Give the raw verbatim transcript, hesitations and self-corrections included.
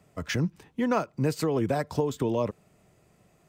You're not necessarily that close to a lot of